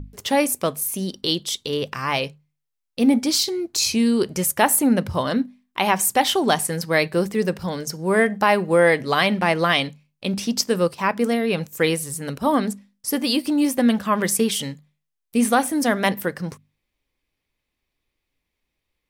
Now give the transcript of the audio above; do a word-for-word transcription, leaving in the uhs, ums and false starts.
Chai spelled C H A I. In addition to discussing the poem, I have special lessons where I go through the poems word by word, line by line, and teach the vocabulary and phrases in the poems so that you can use them in conversation. These lessons are meant for complete